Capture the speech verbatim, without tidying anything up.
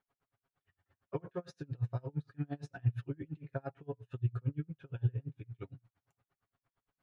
Autos sind erfahrungsgemäß ein Frühindikator für die konjunkturelle Entwicklung.